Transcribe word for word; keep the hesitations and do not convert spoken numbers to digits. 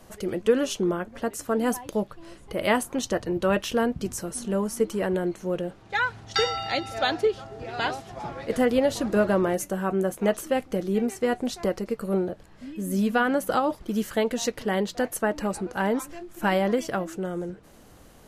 auf dem idyllischen Marktplatz von Hersbruck, der ersten Stadt in Deutschland, die zur Slow City ernannt wurde. Ja, stimmt, eins zwanzig, passt. Italienische Bürgermeister haben das Netzwerk der lebenswerten Städte gegründet. Sie waren es auch, die die fränkische Kleinstadt zweitausendeins feierlich aufnahmen.